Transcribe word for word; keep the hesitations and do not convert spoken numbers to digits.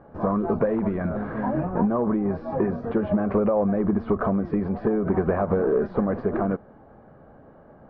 It's our own little baby, and, and nobody is, is judgmental at all. Maybe this will come in season two because they have a somewhere to kind of